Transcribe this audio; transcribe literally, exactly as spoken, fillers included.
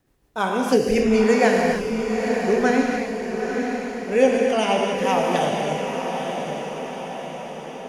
อ่านหนังสือพิมพ์นี้หรือยังรู้ไหมเรื่องนี้กลายเป็นข่าวใหญ่